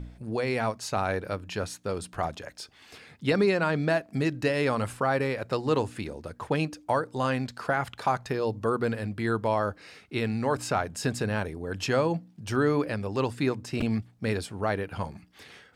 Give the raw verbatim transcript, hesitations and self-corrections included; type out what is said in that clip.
way outside of just those projects. Yemi and I met midday on a Friday at the Littlefield, a quaint art-lined craft cocktail, bourbon, and beer bar in Northside, Cincinnati, where Joe, Drew, and the Littlefield team made us right at home.